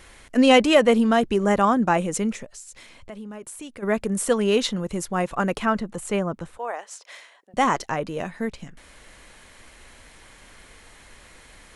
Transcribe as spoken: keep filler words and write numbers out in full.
and the idea that he might be led on by his interests, that he might seek a reconciliation with his wife on account of the sale of the forest, that idea hurt him.